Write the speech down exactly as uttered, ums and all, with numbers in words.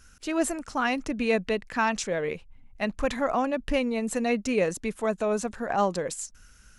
She was inclined to be a bit contrary, and put her own opinions and ideas before those of her elders.